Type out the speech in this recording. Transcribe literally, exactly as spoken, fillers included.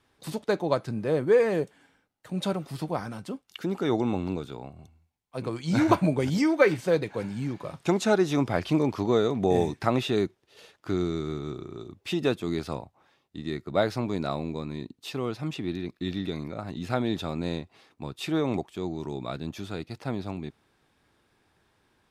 구속될 것 같은데 왜 경찰은 구속을 안 하죠? 그러니까 욕을 먹는 거죠. 아, 그러니까 이유가 뭔가 이유가 있어야 될 거 아니에요. 이유가. 경찰이 지금 밝힌 건 그거예요. 뭐 네. 당시에 그 피의자 쪽에서 이게 그 마약 성분이 나온 거는 칠월 삼십일일경인가 한 이, 삼 일 전에 뭐 치료용 목적으로 맞은 주사에 케타민 성분이